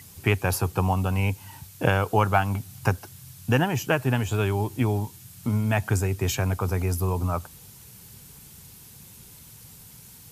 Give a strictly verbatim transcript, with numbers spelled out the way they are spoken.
Péter szokta mondani, Orbán, tehát, de nem is, lehet, hogy nem is az a jó, jó megközelítése ennek az egész dolognak.